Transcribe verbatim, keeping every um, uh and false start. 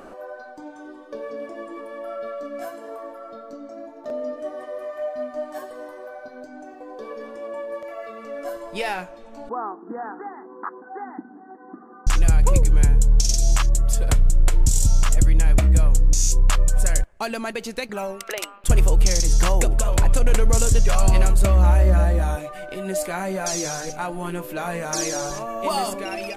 Yeah. Wow, yeah. Nah, I kick it, man. Every night we go. Sir. All of my bitches, they glow. twenty-four karat is gold. Go, go. I told her to roll up the dough. And I'm so high, high, high. In the sky, high, high. I wanna fly, high, high. In the sky,